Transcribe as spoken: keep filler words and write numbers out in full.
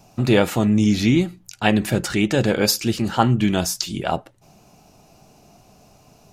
stammte er von Niji, einem Vertreter der östlichen Han-Dynastie, ab.